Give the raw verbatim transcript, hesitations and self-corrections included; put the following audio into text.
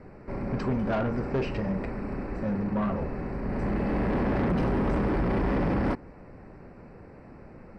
between that of the fish tank and the model.